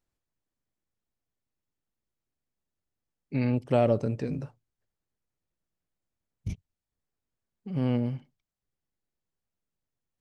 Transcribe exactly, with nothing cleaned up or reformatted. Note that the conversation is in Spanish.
Mm, claro, te entiendo. Mm,